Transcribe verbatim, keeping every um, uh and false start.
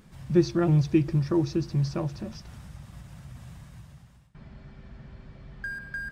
This runs the control system self-test.